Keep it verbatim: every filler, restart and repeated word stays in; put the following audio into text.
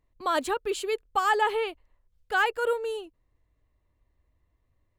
माझ्या पिशवीत पाल आहे. काय करू मी?